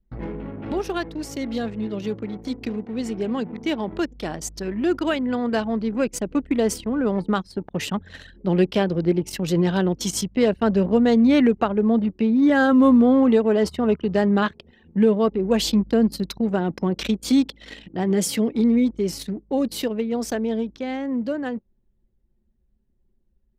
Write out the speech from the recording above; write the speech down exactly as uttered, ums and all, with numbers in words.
Bonjour à tous et bienvenue dans Géopolitique que vous pouvez également écouter en podcast. Le Groenland a rendez-vous avec sa population le onze mars prochain dans le cadre d'élections générales anticipées afin de remanier le Parlement du pays à un moment où les relations avec le Danemark, l'Europe et Washington se trouvent à un point critique. La nation inuit est sous haute surveillance américaine. Donald